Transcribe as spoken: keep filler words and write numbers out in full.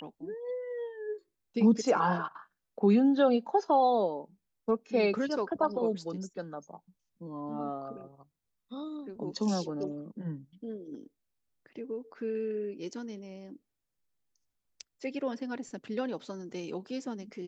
그러고. 음, 되게 뭐지? 그치? 아, 고윤정이 커서 음, 그렇게 키가 그렇죠. 그런 거 크다고 볼 못 수도 있어. 느꼈나 봐. 음, 그래. 와, 그리고 엄청나구나. 또, 응. 음, 그리고 그 예전에는 슬기로운 생활에서는 빌런이 없었는데 여기에서는 그